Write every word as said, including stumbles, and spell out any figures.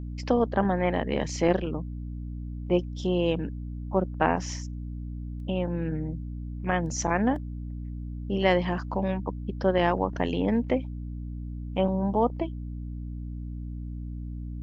visto otra manera de hacerlo, de que cortas em, manzana y la dejas con un poquito de agua caliente en un bote